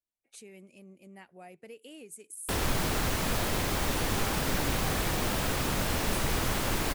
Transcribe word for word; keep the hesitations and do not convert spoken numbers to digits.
you in, in, in that way, but it is, it's